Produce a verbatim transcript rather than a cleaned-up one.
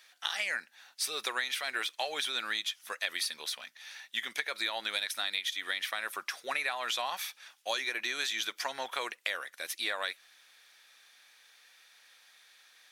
Iron, so that the rangefinder is always within reach for every single swing. You can pick up the all-new N X nine H D rangefinder for twenty dollars off. All you got to do is use the promo code ERIC. That's E R I